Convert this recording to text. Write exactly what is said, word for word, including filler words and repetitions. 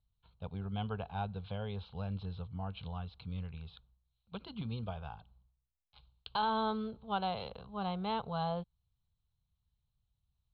that we remember to add the various lenses of marginalized communities. What did you mean by that? Um, what I what I meant was